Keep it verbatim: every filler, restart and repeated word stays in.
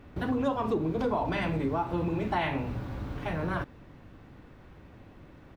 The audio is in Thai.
ถ้ามึงเลือกความสุขมึงก็ไปบอกแม่มึงดิว่าเออมึงไม่แต่งแค่นั้นน่ะ